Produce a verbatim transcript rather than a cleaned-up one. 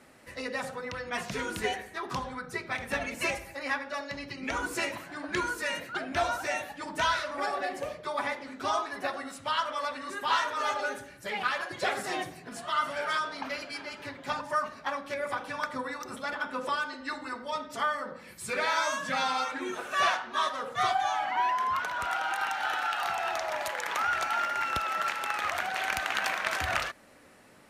And your desk when you were in Massachusetts. They were calling you a dick back in seventy-six, and you haven't done anything new since. You nuisance with no sense. You'll die of irrelevance. Go ahead, you can call me the devil. You spot him, I love you. You spot him, malevolence. Say hi to the Jeffersons and spies all around me. Maybe they can confirm. I don't care if I kill my career with this letter. I'm confining you in one term. Sit down, John, you fat motherfucker.